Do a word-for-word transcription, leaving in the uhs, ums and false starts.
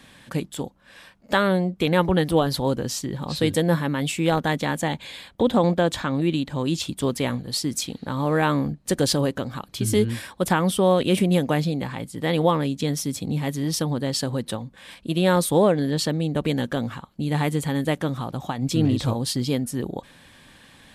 可以做。当然点亮不能做完所有的事哈，所以真的还蛮需要大家在不同的场域里头一起做这样的事情，然后让这个社会更好。其实我常说，也许你很关心你的孩子，但你忘了一件事情，你孩子是生活在社会中，一定要所有人的生命都变得更好，你的孩子才能在更好的环境里头实现自我。